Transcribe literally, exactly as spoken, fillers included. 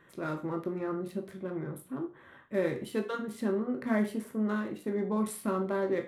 lazım adını yanlış hatırlamıyorsam. Eee, işte danışanın karşısına işte bir boş sandalye